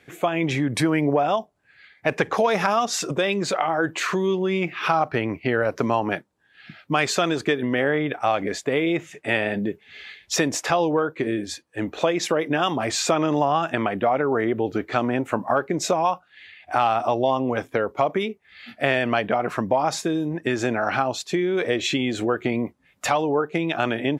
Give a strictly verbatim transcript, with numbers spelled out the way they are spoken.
Find you doing well. At the Coy house, things are truly hopping here at the moment. My son is getting married August eighth, and since telework is in place right now, my son-in-law and my daughter were able to come in from Arkansas uh, along with their puppy, and my daughter from Boston is in our house too, as she's working teleworking on an